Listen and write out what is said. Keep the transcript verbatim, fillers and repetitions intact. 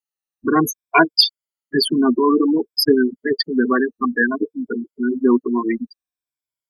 Brands Hatch es un autódromo sede de varios campeonatos internacionales de automovilismo.